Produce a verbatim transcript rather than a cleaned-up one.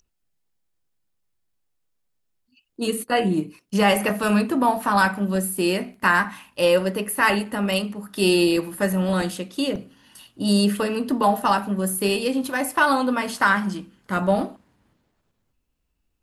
Isso aí. Jéssica, foi muito bom falar com você, tá? É, eu vou ter que sair também porque eu vou fazer um lanche aqui. E foi muito bom falar com você e a gente vai se falando mais tarde, tá bom?